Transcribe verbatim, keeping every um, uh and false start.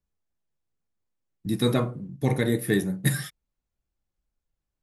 De tanta porcaria que fez, né?